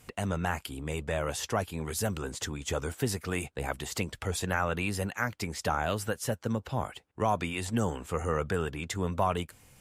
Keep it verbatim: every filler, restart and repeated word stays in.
Emma Mackey may bear a striking resemblance to each other physically. They have distinct personalities and acting styles that set them apart. Robbie is known for her ability to embody